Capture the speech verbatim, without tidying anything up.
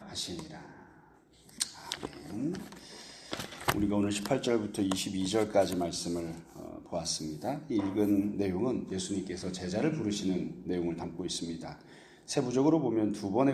하시니라. 아멘. 우리가 오늘 십팔 절부터 이십이 절까지 말씀을 보았습니다. 이 읽은 내용은 예수님께서 제자를 부르시는 내용을 담고 있습니다. 세부적으로 보면 두 번의